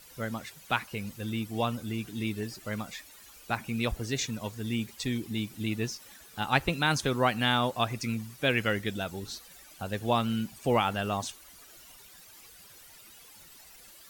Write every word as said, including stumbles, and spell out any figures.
very much backing the League One league leaders, very much backing the opposition of the League Two league leaders. Uh, I think Mansfield right now are hitting very, very good levels. Uh, they've won four out of their last